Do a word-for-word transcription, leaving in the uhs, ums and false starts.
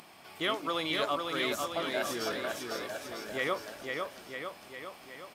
You don't really need to upgrade. Yeah, yo, yeah, yo, yeah, yo, yeah, yo, yeah, yo.